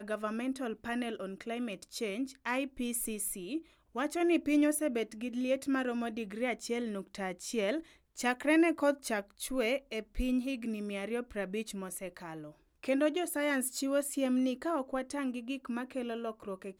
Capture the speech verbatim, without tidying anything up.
Intergovernmental Panel on Climate Change (I P C C) wacho ni piny osebet gi liet maromo digri achiel nukta achiel chakre ne koth chak chwe e piny higni mia ariyo prabich mosekalo. Kendo jo sayans chiwo siem ni ka ok watang' gi gik makelo lokruok e